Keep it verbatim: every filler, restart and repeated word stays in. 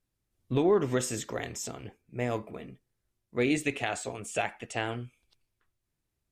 Lord Rhys's grandson, Maelgwyn, razed the castle and sacked the town.